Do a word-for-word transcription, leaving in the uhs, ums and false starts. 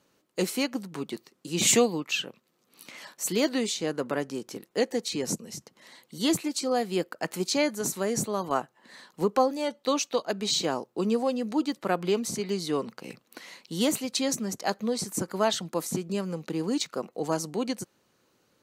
эффект будет еще лучше. Следующая добродетель – это честность. Если человек отвечает за свои слова, выполняет то, что обещал, у него не будет проблем с селезенкой. Если честность относится к вашим повседневным привычкам, у вас будет